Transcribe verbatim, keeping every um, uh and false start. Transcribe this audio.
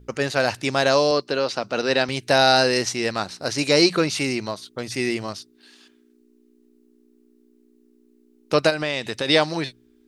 propenso a lastimar a otros, a perder amistades y demás. Así que ahí coincidimos, coincidimos. Totalmente, estaría muy